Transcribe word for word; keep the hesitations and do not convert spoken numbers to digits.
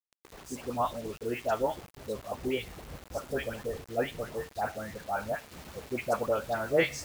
சீக்கிரமாக உங்களுக்கு ரீச் ஆகும். ஸோ அப்படியே சப்ஸ்கிரைப் பண்ணிட்டு லைக் பண்ணிட்டு ஷேர் பண்ணிட்டு பாருங்கள். So keep support our channel guys.